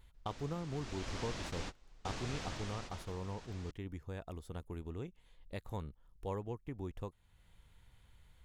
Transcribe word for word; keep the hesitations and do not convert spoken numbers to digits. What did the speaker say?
আপোনাৰ মূল বৈঠকৰ পিছত, আপুনি আপোনাৰ আচৰণৰ উন্নতিৰ বিষয়ে আলোচনা কৰিবলৈ এখন পৰৱৰ্তী বৈঠক